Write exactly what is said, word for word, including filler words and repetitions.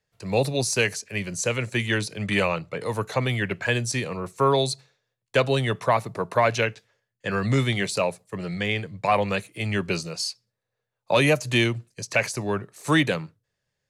to multiple six and even seven figures and beyond by overcoming your dependency on referrals, doubling your profit per project, and removing yourself from the main bottleneck in your business. All you have to do is text the word FREEDOM